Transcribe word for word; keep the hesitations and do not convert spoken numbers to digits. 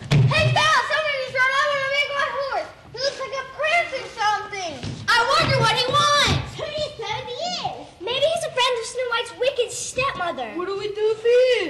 Hey, Belle, somebody just rode up on a big white horse. He looks like a prince or something. I wonder what he wants. Who do you think he is? Maybe he's a friend of Snow White's wicked stepmother. What do we do then?